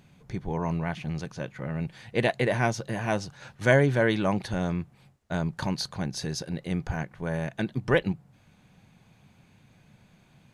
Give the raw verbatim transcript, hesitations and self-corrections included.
people are on rations, et cetera. And it it has it has very very long term um, consequences and impact. Where and Britain